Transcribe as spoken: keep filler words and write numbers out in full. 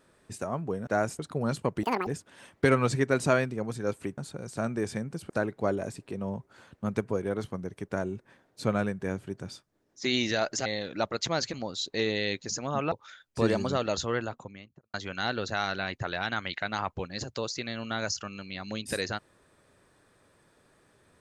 Estaban buenas, pues como unas papitas, pero no sé qué tal saben, digamos, si las fritas estaban decentes, tal cual, así que no, no te podría responder qué tal son las lentejas fritas. Sí, ya, sa- eh, la próxima vez que, hemos, eh, que estemos hablando, Sí, sí, podríamos sí. hablar sobre la comida internacional, o sea, la italiana, americana, japonesa, todos tienen una gastronomía muy interesante.